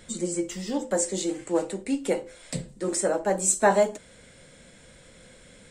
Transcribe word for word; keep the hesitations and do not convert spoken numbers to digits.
Je les ai toujours parce que j'ai une peau atopique, donc ça ne va pas disparaître.